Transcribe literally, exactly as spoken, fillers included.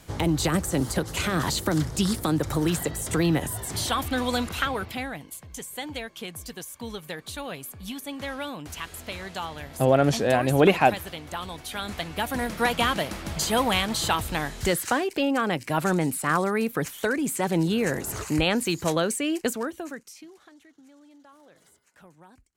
And Jackson took cash from defund the police extremists. Schaffner will empower parents to send their kids to the school of their choice using their own taxpayer dollars. هو أنا مش يعني هو ليه حد. President Donald Trump and Governor Greg Abbott, Joanne Schaffner. Despite being on a government salary for thirty-seven years, Nancy Pelosi is worth over two hundred million dollars. Corrupt